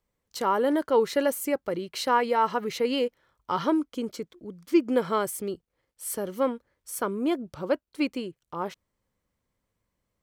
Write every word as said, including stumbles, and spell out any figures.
चालनकौशलस्य परीक्षायाः विषये अहं किञ्चित् उद्विग्नः अस्मि, सर्वं सम्यक् भवत्विति आशासे।